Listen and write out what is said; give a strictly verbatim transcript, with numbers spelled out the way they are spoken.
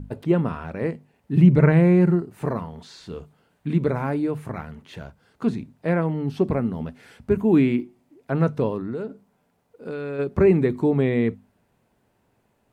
a chiamare Libraire France, libraio Francia. Così, era un soprannome. Per cui Anatole eh, prende come